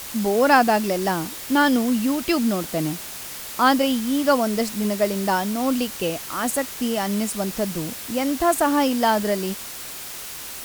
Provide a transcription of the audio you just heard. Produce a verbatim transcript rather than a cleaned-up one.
Bore ಆದಾಗ್ಲೆಲ್ಲ ನಾನು YouTube ನೋಡ್ತೇನೆ. ಆದ್ರೆ ಈಗ ಒಂದಷ್ಟ್ ದಿನಗಳಿಂದ ನೋಡ್ಲಿಕ್ಕೆ ಆಸಕ್ತಿ ಅನ್ನಿಸ್ವಂಥದ್ದು ಎಂಥ ಸಹ ಇಲ್ಲ ಅದ್ರಲ್ಲಿ.